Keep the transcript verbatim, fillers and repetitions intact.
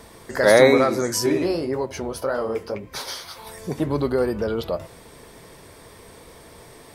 Костюмы разных зверей и, в общем, устраивают там... Не буду говорить даже что.